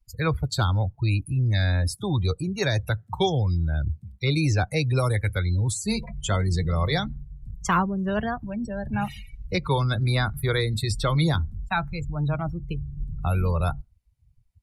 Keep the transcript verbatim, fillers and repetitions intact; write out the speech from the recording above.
e lo facciamo qui in uh, studio, in diretta con Elisa e Gloria Catalinussi. Ciao Elisa e Gloria. Ciao, buongiorno. Buongiorno. E con Mia Fiorencis. Ciao Mia. Ciao Chris, buongiorno a tutti. Allora,